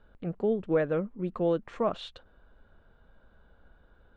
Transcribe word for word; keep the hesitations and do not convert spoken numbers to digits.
In cold weather, we call it frost.